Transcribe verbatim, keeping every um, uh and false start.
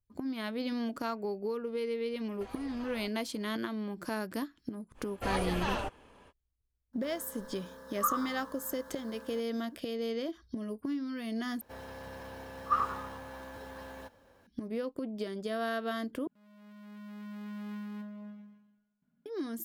makumi abiri mu mukaaga ogw'olubereberye mu lukumi mu lwenda kinaana mu mukaaga n'okutuuka leero. Besigye yasomera ku ssettendekero e Makerere mu lukumi mu lwenda mu by'okujjanjaba abantu mu